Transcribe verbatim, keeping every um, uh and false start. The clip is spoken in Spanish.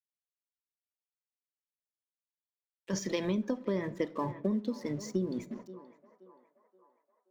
Los elementos pueden ser conjuntos en sí mismos.